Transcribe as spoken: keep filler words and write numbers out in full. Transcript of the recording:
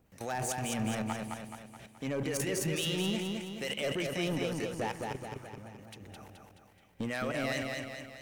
Bless me in my life. You know, does this mean that everything goes exactly? You know, and